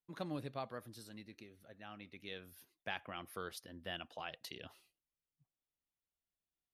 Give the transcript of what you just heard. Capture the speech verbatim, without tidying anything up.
I'm coming with hip hop references. I need to give, I now need to give background first and then apply it to you.